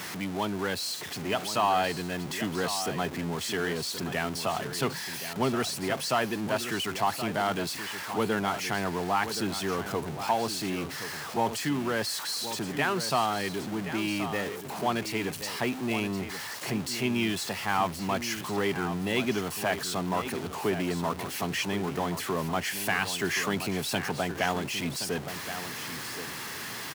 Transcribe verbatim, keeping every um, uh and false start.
maybe one risk to the upside and then two risks that might be more serious to the downside. So one of the risks to the upside that investors are talking about is whether or not China relaxes zero-COVID policy, while two risks to the downside would be that quantitative tightening continues to have much greater negative effects on market liquidity and market functioning. We're going through a much faster shrinking of central bank balance sheets that